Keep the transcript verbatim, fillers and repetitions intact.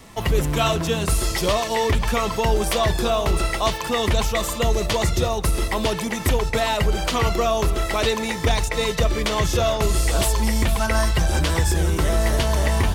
It's gorgeous. Your old combo is all closed. Up close, that's rough, slow and bust jokes. I'm on duty too bad with the cornrows. Riding me backstage up in all shows. I speak, I like it, and I say yeah.